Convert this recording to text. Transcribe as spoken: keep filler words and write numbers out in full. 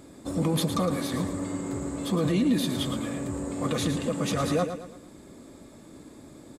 ろうそくからですよ。それでいいんですよ。それで私やっぱ幸せや。